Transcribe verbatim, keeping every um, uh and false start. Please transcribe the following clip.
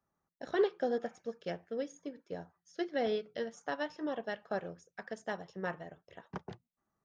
Ychwanegodd y datblygiad ddwy stiwdio, swyddfeydd, ystafell ymarfer corws ac ystafell ymarfer opera.